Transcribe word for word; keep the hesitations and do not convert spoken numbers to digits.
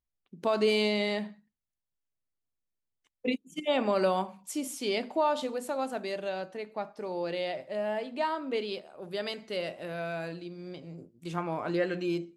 Un po' di prezzemolo. Sì, sì, e cuoce questa cosa per tre quattro ore. Eh, i gamberi, ovviamente, eh, li- diciamo a livello di